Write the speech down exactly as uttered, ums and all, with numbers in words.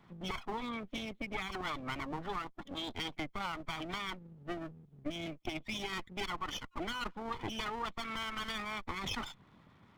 بيقوم في سيدي علوان معنا موضوع انقطاع نتاع الماء بكيفية كبيرة برشا. نعرفوا إلا هو ثم معناها شح